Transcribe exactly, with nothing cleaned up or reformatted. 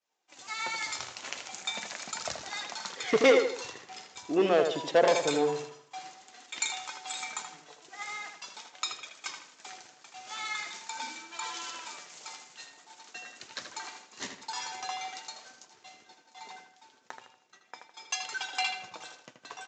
Una chicharra, ¿no?